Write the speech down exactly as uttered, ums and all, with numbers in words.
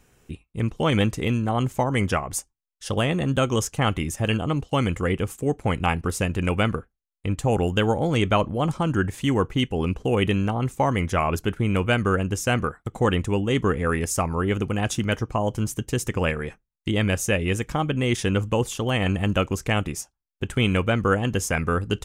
Employment in non-farming jobs. Chelan and Douglas counties had an unemployment rate of four point nine percent in November. In total, there were only about one hundred fewer people employed in non-farming jobs between November and December, according to a labor area summary of the Wenatchee Metropolitan Statistical Area. The M S A is a combination of both Chelan and Douglas counties. Between November and December, the